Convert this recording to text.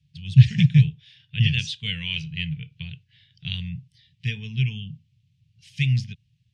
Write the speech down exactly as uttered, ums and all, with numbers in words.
It was pretty cool. I yes. did have square eyes at the end of it, but um, there were little things that